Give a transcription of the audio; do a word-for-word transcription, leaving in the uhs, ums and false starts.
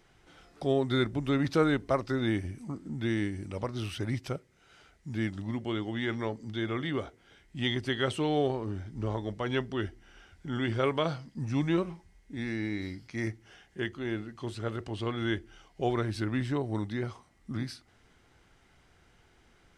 con, desde el punto de vista de parte de, de la parte socialista del grupo de gobierno del Oliva. Y en este caso nos acompañan pues Luis Alba junior, eh, que es el, el concejal responsable de Obras y Servicios. Buenos días, Luis.